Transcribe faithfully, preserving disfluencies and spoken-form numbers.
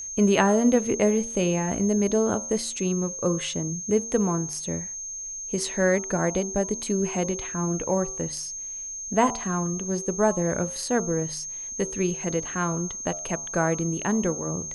In the island of Erythea, in the middle of the stream of ocean, lived the monster, his herd guarded by the two-headed hound Orthus. That hound was the brother of Cerberus, the three-headed hound that kept guard in the underworld.